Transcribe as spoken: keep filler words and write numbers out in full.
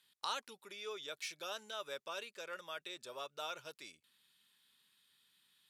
આ ટુકડીઓ યક્ષગાનના વેપારીકરણ માટે જવાબદાર હતી.